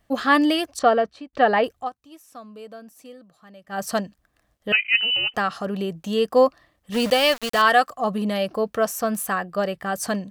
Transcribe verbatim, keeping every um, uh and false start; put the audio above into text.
उहाँले चलचित्रलाई अति संवेदनशील भनेका छन् र निर्माताहरूले दिएको हृदयविदारक अभिनयको प्रशंसा गरेका छन्।